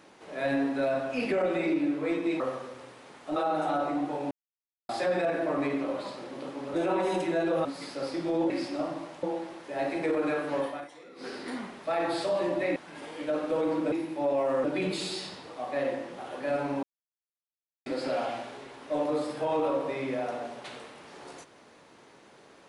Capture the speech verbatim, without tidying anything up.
and uh, eagerly waiting for ang ating pong seven reformators. Ano naman yung ginagawa sa Cebu, no? I think they were there for five days. Five solid days without going to the beach for the beach. Okay. Hanggang sa almost whole of the uh,